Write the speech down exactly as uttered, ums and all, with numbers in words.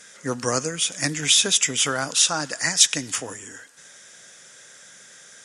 Your brothers and your sisters are outside asking for you.